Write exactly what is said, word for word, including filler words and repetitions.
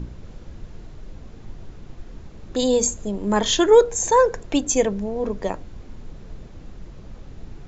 песни маршрут санкт петербурга